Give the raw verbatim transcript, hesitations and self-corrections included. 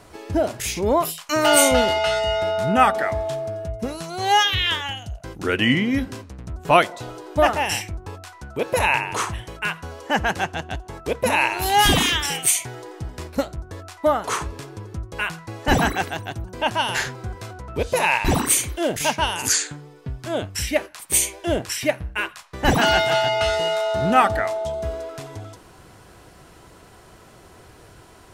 Knockout. Ready? Fight. Whip-a! Whip-a! Whip-a! Knockout.